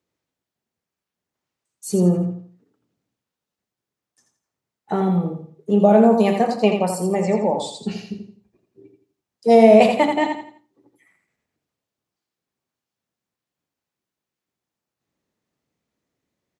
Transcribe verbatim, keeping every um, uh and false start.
Sim. Amo. Embora não tenha tanto tempo assim, mas eu gosto. É.